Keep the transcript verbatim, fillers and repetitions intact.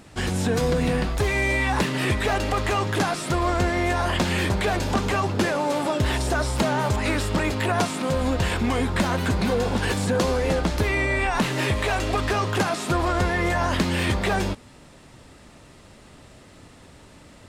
Целуя ты, как бокал красного, я, как бокал белого, состав из прекрасного. Мы как одно. Целуя ты, как бокал красного, я, как...